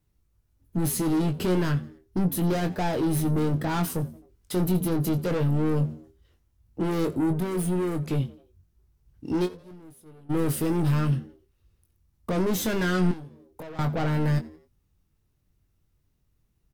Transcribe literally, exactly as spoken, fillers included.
kwụsiri ike na ntuliaka izugbe nke afọ twenty twenty-three nwee udo zuru oke n'ihi n'usoro n'ofe mba ahụ. Kọmishọna ahụ kọwakwara na